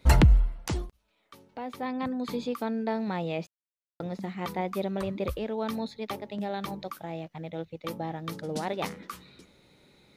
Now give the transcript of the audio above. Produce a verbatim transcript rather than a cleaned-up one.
Pasangan musisi kondang Maya pengusaha tajir melintir Irwan Musri tak ketinggalan untuk merayakan Idul Fitri bareng keluarga.